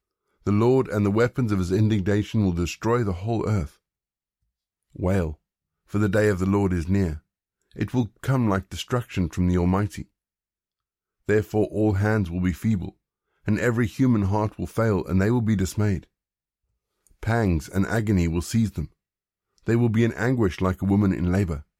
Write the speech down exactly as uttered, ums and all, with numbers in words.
The Lord and the weapons of his indignation will destroy the whole earth. Wail, for the day of the Lord is near. It will come like destruction from the Almighty. Therefore all hands will be feeble, and every human heart will fail, and they will be dismayed. Pangs and agony will seize them. They will be in anguish like a woman in labor,